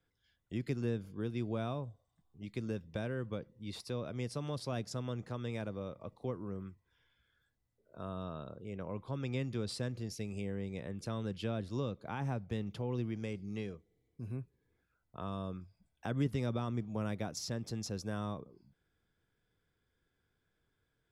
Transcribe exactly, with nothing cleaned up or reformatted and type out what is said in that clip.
You could live really well. You could live better, but you still, I mean, it's almost like someone coming out of a, a courtroom, uh, you know, or coming into a sentencing hearing and telling the judge, look, I have been totally remade new. Mm-hmm. Um, everything about me when I got sentenced has now